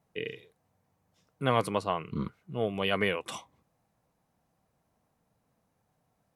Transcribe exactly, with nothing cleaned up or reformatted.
えー、長妻さんの、まあ、辞めようと。